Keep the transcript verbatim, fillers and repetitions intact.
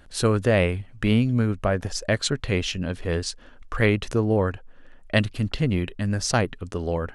So they, being moved by this exhortation of his, prayed to the Lord, and continued in the sight of the Lord.